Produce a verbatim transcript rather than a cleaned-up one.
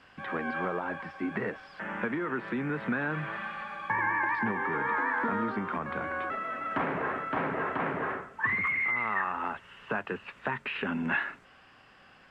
Twins were alive to see this. Have you ever seen this man? It's no good. I'm losing contact. Ah, satisfaction.